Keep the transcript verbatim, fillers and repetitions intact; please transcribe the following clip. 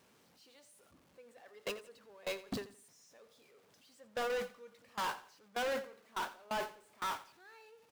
She just thinks everything is a toy, which is so cute. She's a very good cat. Very good cat. I like this cat. Hi.